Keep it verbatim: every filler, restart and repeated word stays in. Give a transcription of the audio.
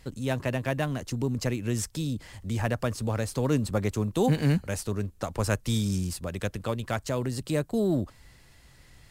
yang kadang-kadang nak cuba mencari rezeki di hadapan sebuah restoran sebagai contoh, mm-hmm. restoran tak puas hati sebab dia kata kau ni kacau rezeki aku.